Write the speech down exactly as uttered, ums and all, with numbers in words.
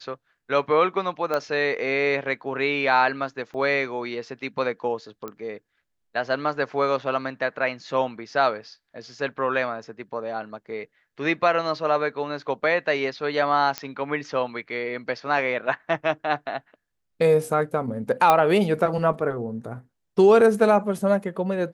Lo peor que uno puede hacer es recurrir a armas de fuego y ese tipo de cosas, porque las armas de fuego solamente atraen zombies, ¿sabes? Ese es el problema de ese tipo de armas, que tú disparas una sola vez con una escopeta y eso llama a cinco mil zombies, que empezó una guerra. Exactamente. Ahora bien, yo te hago una pregunta. ¿Tú eres de las personas que come de